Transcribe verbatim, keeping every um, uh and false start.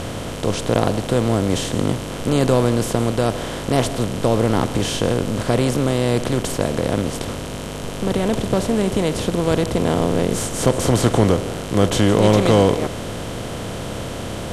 to što radi, to je moje mišljenje. Nije dovoljno samo da nešto dobro napiše. Harizma je ključ svega, ja mislim. Marijana, pretpostavljam da ni ti nećeš odgovoriti na ovaj... Samo sekunda. Znači, ono kao...